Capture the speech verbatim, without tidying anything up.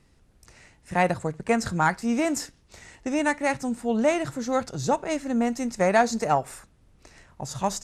Vrijdag wordt bekendgemaakt wie wint. De winnaar krijgt een volledig verzorgd Z A P-evenement in tweeduizend elf. Als gast